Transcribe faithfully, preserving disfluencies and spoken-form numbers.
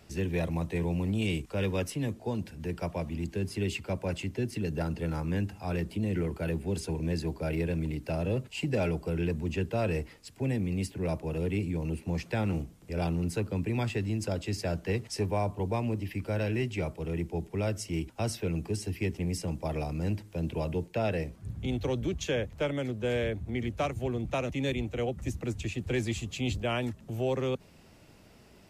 Rezervei Armatei României, care va ține cont de capabilitățile și capacitățile de antrenament ale tinerilor care vor să urmeze o carieră militară și de alocările bugetare, spune ministrul apărării Ionuț Moșteanu. El anunță că în prima ședință a C S A T se va aproba modificarea legii apărării populației, astfel încât să fie trimisă în Parlament pentru adoptare. Introduce termenul de militar voluntar. Tineri între optsprezece și treizeci și cinci de ani vor